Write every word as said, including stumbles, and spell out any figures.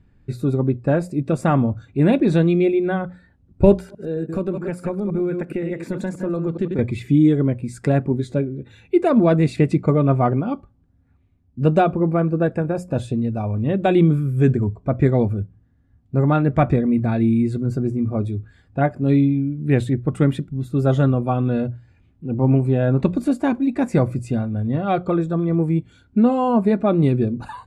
tu zrobić test i to samo. I najpierw, że oni mieli na pod y, kodem kreskowym były takie, jak są często logotypy jakichś firm, jakichś sklepów, wiesz, tak, i tam ładnie świeci Corona Warn-Up. Doda, próbowałem dodać ten test, też się nie dało, nie? Dali mi wydruk papierowy. Normalny papier mi dali, żebym sobie z nim chodził, tak? No i wiesz, i poczułem się po prostu zażenowany, bo mówię, no to po co jest ta aplikacja oficjalna, nie? A koleś do mnie mówi, no wie pan, nie wiem.